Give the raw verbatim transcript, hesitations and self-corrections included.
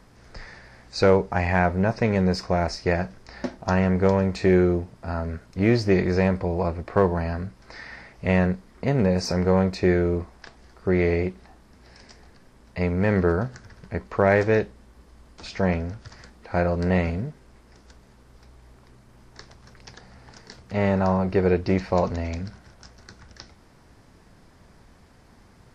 So I have nothing in this class yet. I am going to um, use the example of a program, and in this I'm going to create a member, a private string titled name, and I'll give it a default name.